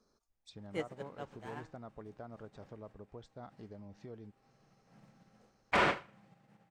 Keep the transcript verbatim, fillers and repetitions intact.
Sin embargo, el futbolista napolitano rechazó la propuesta y denunció el